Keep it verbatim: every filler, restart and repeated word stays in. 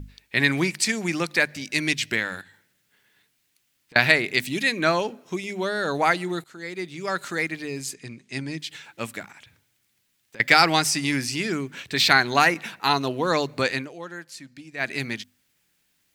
And in week two, we looked at the image bearer. That, hey, if you didn't know who you were or why you were created, you are created as an image of God. That God wants to use you to shine light on the world, but in order to be that image,